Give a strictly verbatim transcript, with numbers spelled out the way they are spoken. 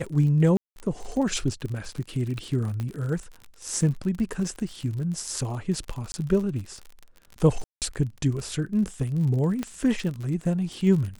Yet we know the horse was domesticated here on the earth simply because the humans saw his possibilities. The horse could do a certain thing more efficiently than a human.